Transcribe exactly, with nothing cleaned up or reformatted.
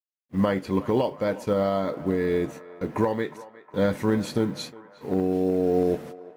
made to look a lot better with a grommet, uh, for instance, or